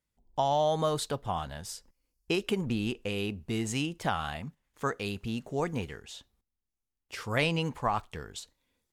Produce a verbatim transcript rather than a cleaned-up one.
almost upon us, it can be a busy time for A P coordinators, training proctors,